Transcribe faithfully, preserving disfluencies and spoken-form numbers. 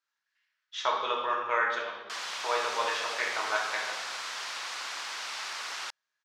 শখগুলো পূরণ করার জন্য। সবাই তো বলে শখের দাম লাখ টাকা।